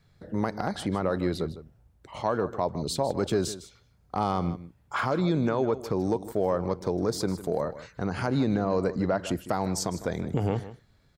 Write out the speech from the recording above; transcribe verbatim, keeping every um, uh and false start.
might, actually might argue is a harder problem to solve, which is um, how do you know what to look for and what to listen for, and how do you know that you've actually found something mm-hmm.